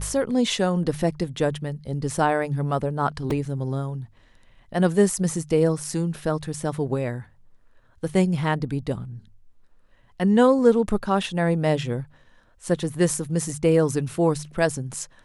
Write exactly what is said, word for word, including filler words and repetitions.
certainly shown defective judgment in desiring her mother not to leave them alone, and of this Missus Dale soon felt herself aware. The thing had to be done. And no little precautionary measure, such as this of Missus Dale's enforced presence,